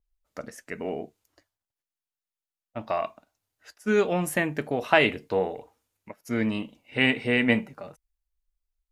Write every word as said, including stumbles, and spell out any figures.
ったですけど、なんか、普通温泉ってこう入ると、まあ普通に平、平面っていうか、